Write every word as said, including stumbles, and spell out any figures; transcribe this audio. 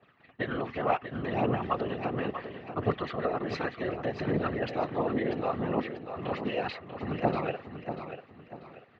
es lo que va en la Rafa también ha puesto sobre la mesa que el T C había estado, había estado al menos dos días, dos días, a ver, a ver.